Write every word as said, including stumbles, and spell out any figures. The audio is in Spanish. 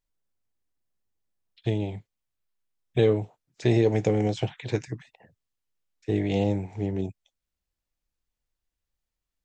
Sí, creo. Sí, a mí también me suena que era Etiopía. Sí, bien, bien, bien.